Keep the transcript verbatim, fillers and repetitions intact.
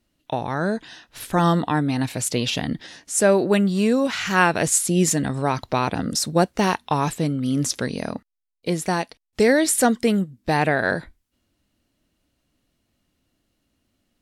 are from our manifestation. So when you have a season of rock bottoms, what that often means for you is that there is something better